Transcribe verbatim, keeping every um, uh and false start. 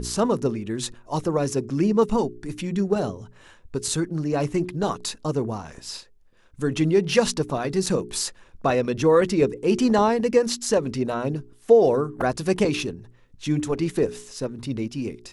Some of the leaders authorize a gleam of hope if you do well, but certainly I think not otherwise. Virginia justified his hopes by a majority of eighty-nine against seventy-nine for ratification, June twenty-fifth, seventeen eighty-eight.